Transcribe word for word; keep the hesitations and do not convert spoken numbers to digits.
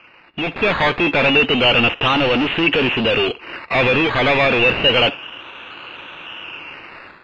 ಮುಖ್ಯ ಹಾಕಿ ತರಬೇತುದಾರನ ಸ್ಥಾನವನ್ನು ಸ್ವೀಕರಿಸಿದರು. ಅವರು ಹಲವಾರು ವರ್ಷಗಳ